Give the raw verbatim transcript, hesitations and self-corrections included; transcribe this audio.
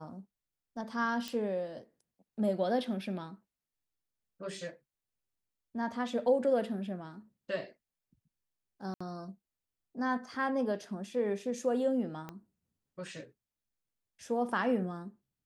嗯，那它是美国的城市吗？不是。那它是欧洲的城市吗？对。嗯，那它那个城市是说英语吗？不是。说法语吗？